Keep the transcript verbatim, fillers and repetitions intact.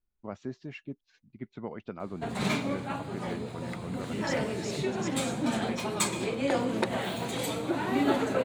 rassistisch gibt, die gibt es bei euch dann also nicht, abgesehen von den Konservativen.